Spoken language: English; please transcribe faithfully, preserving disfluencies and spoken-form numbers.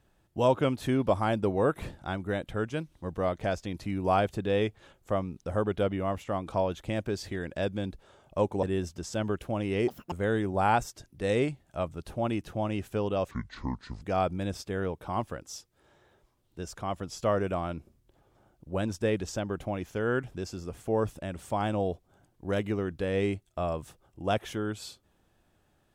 Welcome to Behind the Work. I'm Grant Turgeon. We're broadcasting to you live today from the Herbert W. Armstrong College campus here in Edmond, Oklahoma. It is December twenty-eighth, the very last day of the twenty twenty Philadelphia Church of God Ministerial Conference. This conference started on Wednesday, December twenty-third. This is the fourth and final regular day of lectures